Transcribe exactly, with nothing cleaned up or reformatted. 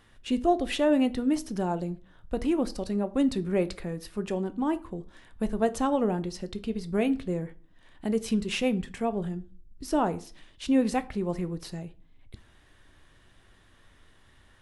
She thought of showing it to Mister Darling, but he was totting up winter greatcoats for John and Michael, with a wet towel around his head to keep his brain clear, and it seemed a shame to trouble him. Besides, she knew exactly what he would say.